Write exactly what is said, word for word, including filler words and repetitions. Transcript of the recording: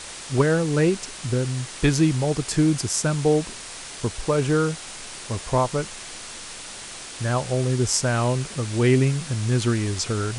Where late, then busy multitudes assembled for pleasure or profit, now only the sound of wailing and misery is heard.